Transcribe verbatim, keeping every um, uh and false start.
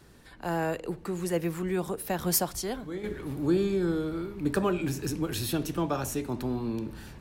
Euh, ou que vous avez voulu re- faire ressortir ? Oui, oui euh, mais comment, moi, je suis un petit peu embarrassé quand on...